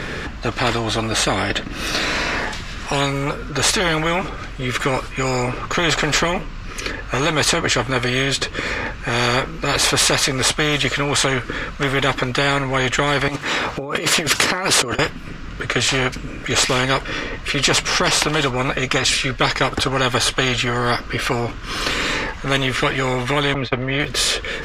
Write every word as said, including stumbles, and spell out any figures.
the paddles on the side. On the steering wheel you've got your cruise control, a limiter which I've never used, uh, that's for setting the speed. You can also move it up and down while you're driving, or if you've cancelled it because you're, you're slowing up, if you just press the middle one it gets you back up to whatever speed you were at before. And then you've got your volumes and mutes